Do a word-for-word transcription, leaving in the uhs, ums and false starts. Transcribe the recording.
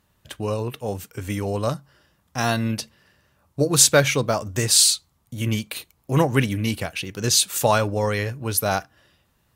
world of Viola. And what was special about this unique, well, not really unique actually, but this Fire Warrior was that